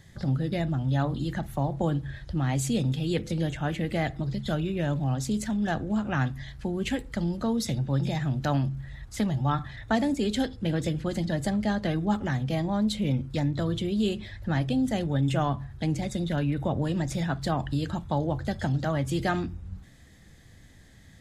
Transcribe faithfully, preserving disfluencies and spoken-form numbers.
同佢嘅盟友以及夥伴同埋私人企業正在採取嘅目的，在於讓俄羅斯侵略烏克蘭付出更高成本嘅行動。聲明話，拜登指出，美國政府正在增加對烏克蘭嘅安全、人道主義同埋經濟援助，並且正在與國會密切合作，以確保獲得更多嘅資金。